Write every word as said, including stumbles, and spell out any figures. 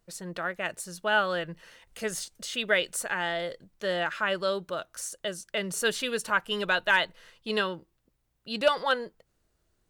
and Darget's as well, and because she writes uh, the high-low books, as and so she was talking about that. You know, you don't want